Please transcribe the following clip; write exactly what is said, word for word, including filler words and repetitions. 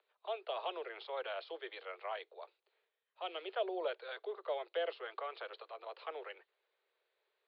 Antaa hanurin soida ja suvivirren raikua. Hanna, mitä luulet, kuinka kauan Persujen kansanedustajat antavat hanurin